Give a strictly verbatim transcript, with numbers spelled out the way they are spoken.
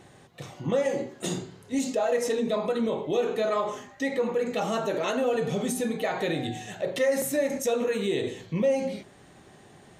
मैं इस direct selling company में वर्क कर रहा हूँ, तो कंपनी कहाँ तक आने वाले भविष्य में क्या करेगी, कैसे चल रही है, मैं